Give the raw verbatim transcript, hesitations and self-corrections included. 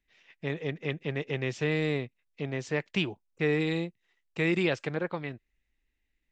en, en, en, en- en ese, en ese activo. ¿Qué, qué dirías? ¿Qué me recomiendas?